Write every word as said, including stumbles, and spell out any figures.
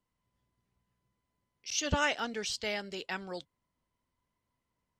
Should I understand the Emerald